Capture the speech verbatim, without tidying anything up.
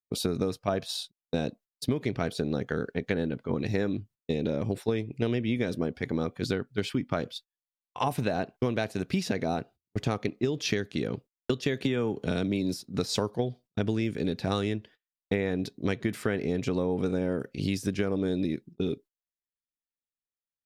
So those pipes, that smoking pipes, and like are going to end up going to him. And uh, hopefully, you know, maybe you guys might pick them up because they're they're sweet pipes. Off of that, going back to the piece I got, we're talking Il Cerchio. Il Cerchio uh, means the circle, I believe, in Italian. And my good friend Angelo over there, he's the gentleman, the, the